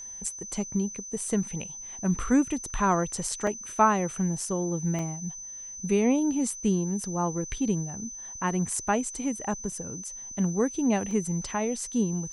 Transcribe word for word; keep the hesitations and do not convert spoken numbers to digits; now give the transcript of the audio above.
the technique of the symphony and proved its power to strike fire from the soul of man, varying his themes while repeating them, adding spice to his episodes, and working out his entire scheme with